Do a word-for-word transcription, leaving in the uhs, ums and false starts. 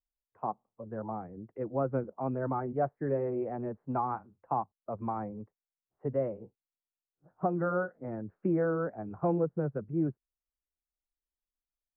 top of their mind. It wasn't on their mind yesterday, and it's not top of mind today. Hunger and fear and homelessness, abuse,